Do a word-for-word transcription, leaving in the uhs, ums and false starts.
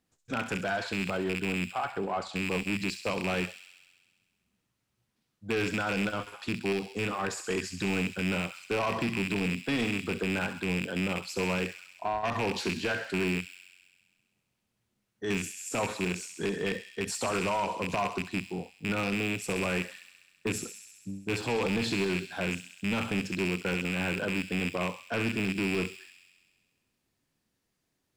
not to bash anybody or do any pocket watching, but we just felt like there's not enough people in our space doing enough. There are people doing things, but they're not doing enough. So like our whole trajectory is selfless. It, it, it started off about the people, you know what I mean? So like it's, this whole initiative has nothing to do with us, and it has everything about, everything to do with